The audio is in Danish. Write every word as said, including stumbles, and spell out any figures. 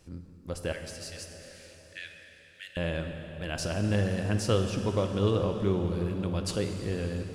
var stærkest til sidst. Men, øh, men altså, han, øh, han sad super godt med og blev øh, nummer tre øh,